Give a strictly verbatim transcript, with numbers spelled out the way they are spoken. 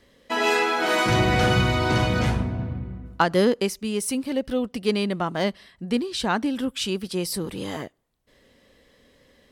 අද S B S Sinhala ප්‍රවෘත්ති ගෙනෙන මම දිනේෂ් ආදිල් රුක්ෂී විජේසූරිය.